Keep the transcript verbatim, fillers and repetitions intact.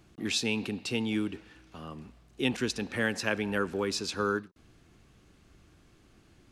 You're seeing continued um, interest in parents having their voices heard.